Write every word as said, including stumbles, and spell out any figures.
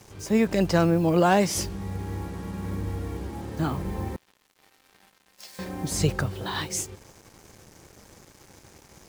So you can tell me more lies? No. I'm sick of lies.